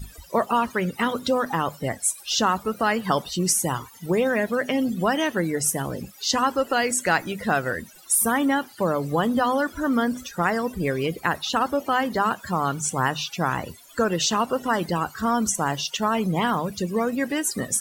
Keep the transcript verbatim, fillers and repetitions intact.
or offering outdoor outfits, Shopify helps you sell. Wherever and whatever you're selling, Shopify's got you covered. Sign up for a one dollar per month trial period at shopify.com slash try. Go to shopify.com slash try now to grow your business,